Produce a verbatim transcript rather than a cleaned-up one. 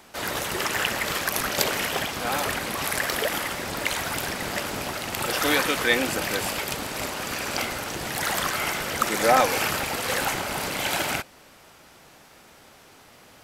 Ja. Težko je to trening za ples. Bravo.